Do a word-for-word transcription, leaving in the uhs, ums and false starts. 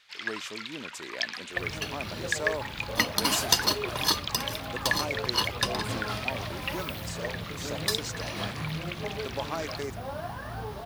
racial unity and interracial harmony. So, racist, the Baha'i Faith upholds the equality of women, so sexist, the Baha'i Faith